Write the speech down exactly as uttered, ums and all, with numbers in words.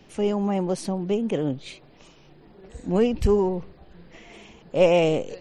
Foi uma emoção bem grande. Muito... É,